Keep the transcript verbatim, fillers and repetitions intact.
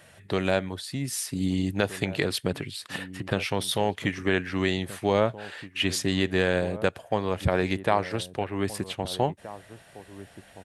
dans l'âme aussi, si Nothing Else Matters. C'est une chanson que je voulais jouer une fois. J'ai essayé de- d'apprendre à faire la guitare juste pour jouer cette chanson.